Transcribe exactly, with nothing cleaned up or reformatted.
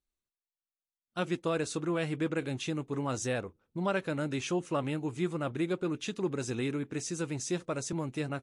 A vitória sobre o R B Bragantino por um a zero, no Maracanã deixou o Flamengo vivo na briga pelo título brasileiro e precisa vencer para se manter na